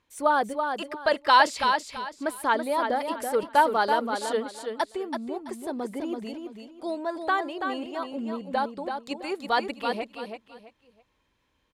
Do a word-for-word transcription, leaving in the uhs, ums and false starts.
ਸੁਆਦ ਇੱਕ ਪ੍ਰਕਾਸ਼ ਹੈ, ਮਸਾਲਿਆਂ ਦਾ ਇਕਸੁਰਤਾ ਵਾਲਾ ਮਿਸ਼ਰਣ ਅਤੇ ਮੁੱਖ ਸਮੱਗਰੀ ਦੀ ਕੋਮਲਤਾ ਨੇ ਮੇਰੀਆਂ ਉਮੀਦਾਂ ਤੋਂ ਕਿਤੇ ਵੱਧ ਕੇ ਹੈ।